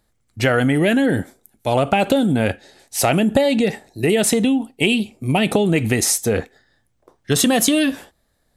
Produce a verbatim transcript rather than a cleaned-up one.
Jeremy Renner, Paula Patton, Simon Pegg, Léa Seydoux et Michael Nyqvist. Je suis Mathieu.